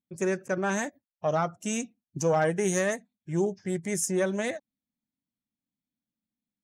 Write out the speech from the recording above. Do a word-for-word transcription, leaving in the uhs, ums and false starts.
create करना है और आपकी जो आईडी है यूपीपीसीएल में